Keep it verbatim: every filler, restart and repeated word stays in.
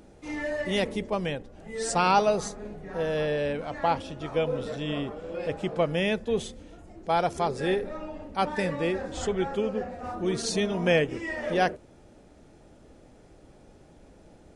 em equipamento. Salas, é, a parte, digamos, de equipamentos para fazer, atender, sobretudo, o ensino médio. E a